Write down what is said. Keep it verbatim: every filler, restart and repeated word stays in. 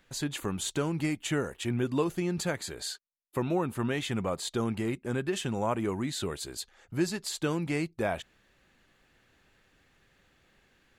Message from Stonegate Church in Midlothian, Texas. For more information about Stonegate and additional audio resources, visit stonegate dash